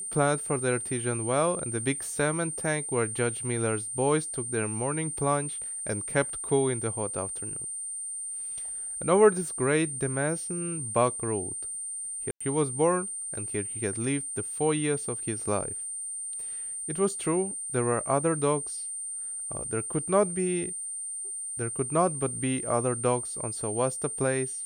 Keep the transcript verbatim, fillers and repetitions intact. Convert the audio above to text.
planned for the artesian well and the big salmon tank where Judge Miller's boys took their morning plunge and kept cool in the hot afternoon. And over this great demesne, Buck ruled. Here he was born, and here he had lived the four years of his life. It was true, there were other dogs. Uh, there could not be, there could not but be other dogs on so vast a place,